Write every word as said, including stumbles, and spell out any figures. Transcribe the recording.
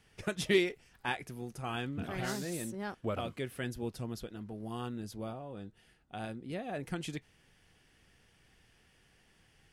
country act of all time, nice. apparently. Nice. And yeah. well our good friends Will Thomas went number one as well. And um, yeah, and country. To-